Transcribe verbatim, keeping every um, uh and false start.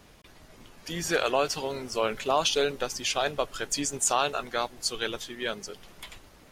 Diese Erläuterungen sollen klarstellen, dass die scheinbar präzisen Zahlenangaben zu relativieren sind.